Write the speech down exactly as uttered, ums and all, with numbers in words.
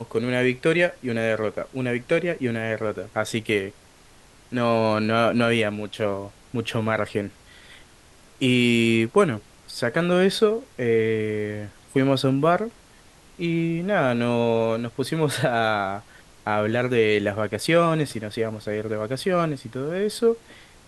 con una victoria y una derrota, una victoria y una derrota. Así que no, no, no había mucho, mucho margen. Y bueno, sacando eso, eh, fuimos a un bar y nada, no, nos pusimos a, a hablar de las vacaciones y nos íbamos a ir de vacaciones y todo eso.